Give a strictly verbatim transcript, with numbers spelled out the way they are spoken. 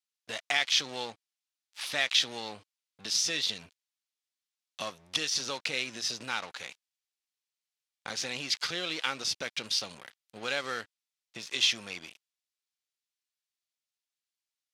the actual factual decision of this is okay, this is not okay. Like I said, and he's clearly on the spectrum somewhere, whatever his issue may be.